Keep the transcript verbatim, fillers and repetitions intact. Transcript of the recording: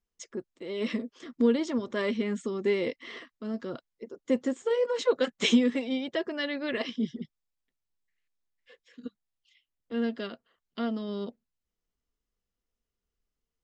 しくって、もうレジも大変そうで、ま、なんか、えっと、て手伝いましょうかっていう言いたくなるぐらいそう。ななんか、あの